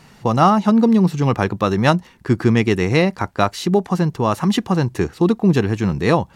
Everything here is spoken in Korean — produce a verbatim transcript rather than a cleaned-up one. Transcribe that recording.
거나 현금 영수증을 발급받으면 그 금액에 대해 각각 십오 퍼센트와 삼십 퍼센트 소득공제를 해주는데요.